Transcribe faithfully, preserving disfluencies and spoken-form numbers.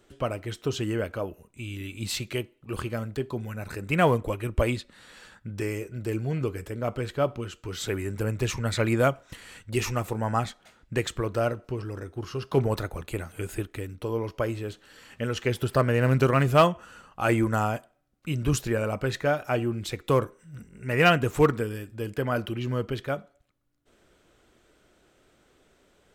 para que esto se lleve a cabo. Y, y sí que, lógicamente, como en Argentina o en cualquier país de, del mundo que tenga pesca, pues, pues evidentemente es una salida y es una forma más de explotar pues los recursos como otra cualquiera. Es decir, que en todos los países en los que esto está medianamente organizado hay una industria de la pesca, hay un sector medianamente fuerte de, del tema del turismo de pesca,